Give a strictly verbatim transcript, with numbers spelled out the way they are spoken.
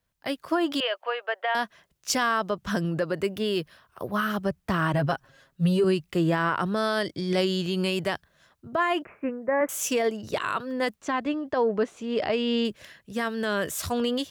ꯑꯩꯈꯣꯏꯒꯤ ꯑꯀꯣꯏꯕꯗ ꯆꯥꯕ ꯐꯪꯗꯕꯗꯒꯤ ꯑꯋꯥꯕ ꯇꯥꯔꯕ ꯃꯤꯑꯣꯏ ꯀꯌꯥ ꯑꯃ ꯂꯩꯔꯤꯉꯩꯗ ꯕꯥꯏꯛꯁꯤꯡꯗ ꯁꯦꯜ ꯌꯥꯝꯅ ꯆꯥꯗꯤꯡ ꯇꯧꯕꯁꯤ ꯑꯩ ꯌꯥꯝꯅ ꯁꯥꯎꯅꯤꯡꯢ꯫